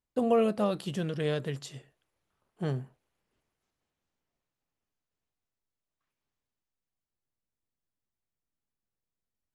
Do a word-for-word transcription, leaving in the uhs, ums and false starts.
어떤 걸 갖다가 기준으로 해야 될지. 응.